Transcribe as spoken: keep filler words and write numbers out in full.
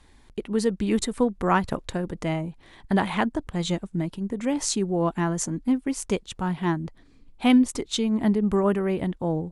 It was a beautiful, bright October day, and I had the pleasure of making the dress she wore, Alison, every stitch by hand, hem-stitching and embroidery and all.